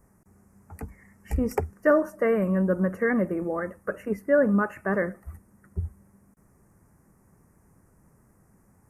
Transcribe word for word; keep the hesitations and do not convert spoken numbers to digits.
She's still staying in the maternity ward, but she's feeling much better.